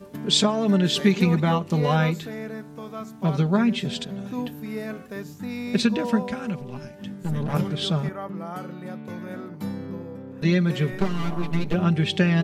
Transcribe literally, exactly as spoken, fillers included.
Solomon is speaking about the light of the righteous tonight. It's a different kind of light than the light of the sun. The image of God, we need to understand